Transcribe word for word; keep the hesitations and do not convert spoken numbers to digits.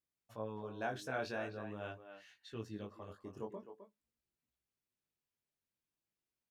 luisteraar zijn, dan uh, zullen we het hier ook gewoon nog een keer droppen.